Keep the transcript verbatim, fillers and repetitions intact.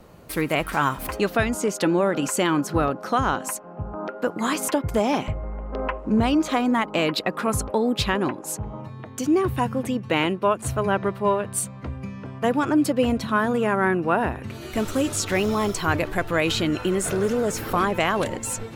through their craft. Your phone system already sounds world-class, but why stop there? Maintain that edge across all channels. Didn't our faculty ban bots for lab reports? They want them to be entirely our own work. Complete streamlined target preparation in as little as five hours.